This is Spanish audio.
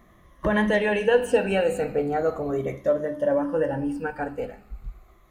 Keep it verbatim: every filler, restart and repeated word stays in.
Con anterioridad se había desempeñado como director del trabajo de la misma cartera.